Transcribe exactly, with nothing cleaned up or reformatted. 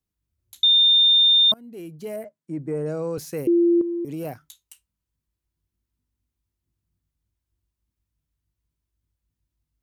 Monday jẹ́ ìbẹ̀rẹ̀ ọ̀sẹ̀ Nàìjíríà.